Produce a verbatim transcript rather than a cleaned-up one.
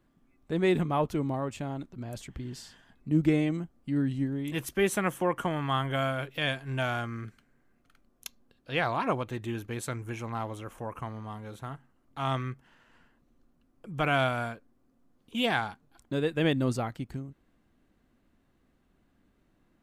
They made Hamato Umaru-chan the masterpiece. New game, Yuri Yuri. It's based on a four-koma manga, and um, yeah, a lot of what they do is based on visual novels or four-koma mangas, huh? Um, but uh, yeah. No, they they made Nozaki-kun.